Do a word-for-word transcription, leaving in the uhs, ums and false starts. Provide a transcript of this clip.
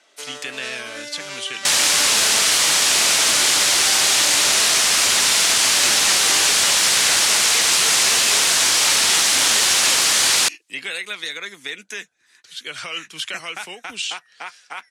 Fordi den er... Så kan man selv... Jeg kan da ikke lade være. Jeg kan da ikke vente. Du skal holde, du skal holde fokus.